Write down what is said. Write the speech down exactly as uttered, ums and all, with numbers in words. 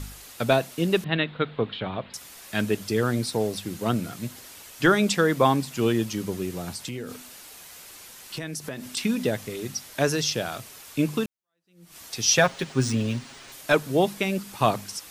about independent cookbook shops and the daring souls who run them during Cherry Bomb's Julia Jubilee last year. Ken spent two decades as a chef, including rising to chef de cuisine at Wolfgang Puck's